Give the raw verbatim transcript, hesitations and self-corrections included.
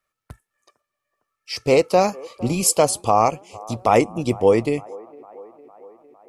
Später ließ das Paar die beiden Gebäude